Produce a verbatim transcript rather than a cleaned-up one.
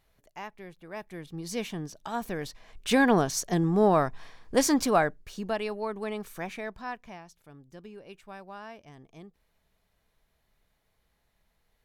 Actors, directors, musicians, authors, journalists, and more. Listen to our Peabody Award-winning Fresh Air podcast from W H Y Y and N.